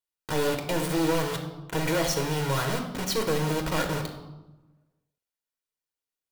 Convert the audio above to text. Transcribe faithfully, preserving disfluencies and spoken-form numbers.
I ate every one, undressing meanwhile and circling the apartment.